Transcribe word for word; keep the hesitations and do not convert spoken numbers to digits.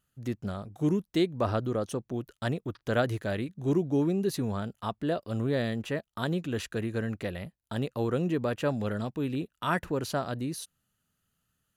दितना गुरू तेग बहादुराचो पूत आनी उत्तराधिकारी गुरू गोविंदसिंहान आपल्या अनुयायांचें आनीक लश्करीकरण केलें आनी औरंगजेबाच्या मरणा पयलीं आठ वर्सां आदीं